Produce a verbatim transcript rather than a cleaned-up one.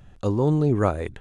A lonely ride.